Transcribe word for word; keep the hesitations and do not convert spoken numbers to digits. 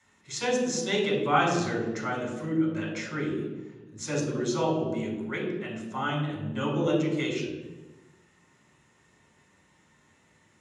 He says the snake advises her to try the fruit of that tree and says the result will be a great and fine and noble education.